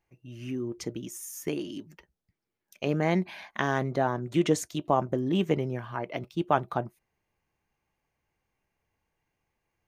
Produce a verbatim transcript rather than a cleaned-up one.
you to be saved. Amen. And um, you just keep on believing in your heart and keep on confessing